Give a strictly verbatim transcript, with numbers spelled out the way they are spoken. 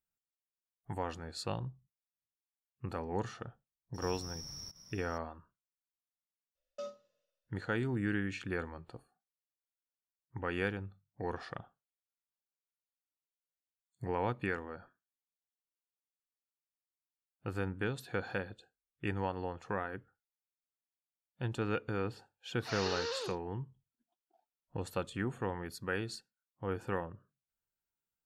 Важный сан, Долорша, Грозный, Иоанн. Михаил Юрьевич Лермонтов. Боярин Орша. Глава первая. Then burst her head in one long tribe, and to the earth she fell like stone, or statue from its base or a throne.